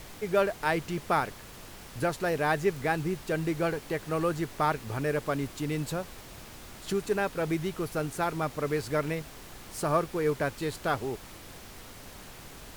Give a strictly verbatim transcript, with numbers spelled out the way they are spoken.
Chandigarh IT park, जसलाई Rajiv Gandhi Chandigarh technology park भनेर पनि चिनिन्छ, सूचना प्रविधिको संसारमा प्रवेश गर्ने सहरको एउटा चेष्टा हो।